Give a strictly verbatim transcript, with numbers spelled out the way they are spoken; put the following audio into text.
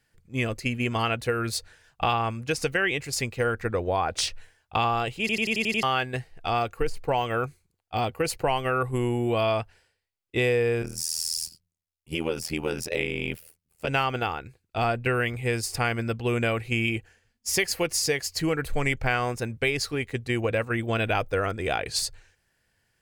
you know, T V monitors. Um, just a very interesting character to watch. Uh, he's, he's on uh, Chris Pronger. Uh, Chris Pronger, who uh, is he was he was a phenomenon uh, during his time in the Blue Note. He six foot six, two hundred twenty pounds, and basically could do whatever he wanted out there on the ice.